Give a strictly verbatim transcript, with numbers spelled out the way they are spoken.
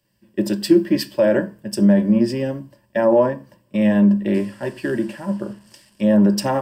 It's a two-piece platter. It's a magnesium alloy and a high-purity copper. And the top